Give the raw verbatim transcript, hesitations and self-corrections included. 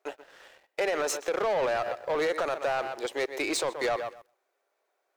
enemmän sitten rooleja. Oli ekana tää, jos miettii isompia